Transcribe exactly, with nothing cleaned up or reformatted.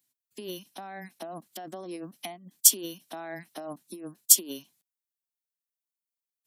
B R O W N T R O U T.